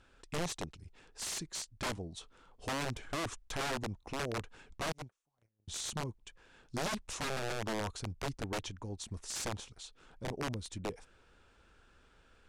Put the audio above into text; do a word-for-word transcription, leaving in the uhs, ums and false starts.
Instantly, six devils, horned, hoofed, tailed, and clawed, breathing fire and smoked, leaped from among the rocks and beat the wretched goldsmith senseless, and almost to death.